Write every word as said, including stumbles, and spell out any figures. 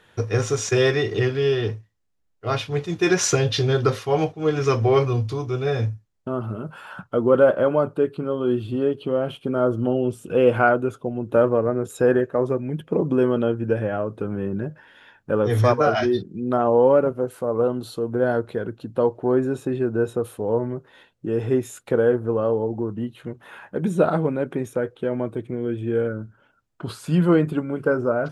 essa série, ele, eu acho muito interessante, né? Da forma como eles abordam tudo, né? Aham. Agora, é uma tecnologia que eu acho que nas mãos erradas, como estava lá na série, causa muito problema na vida real também, né? Ela É fala verdade. ali na hora, vai falando sobre, ah, eu quero que tal coisa seja dessa forma, e aí reescreve lá o algoritmo. É bizarro, né? Pensar que é uma tecnologia possível entre muitas aspas,